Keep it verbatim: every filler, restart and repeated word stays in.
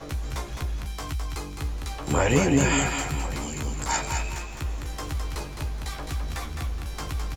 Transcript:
Марина.